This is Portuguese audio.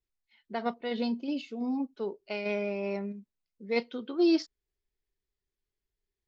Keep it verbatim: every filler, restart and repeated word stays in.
Dava pra gente ir junto, eh, ver tudo isso.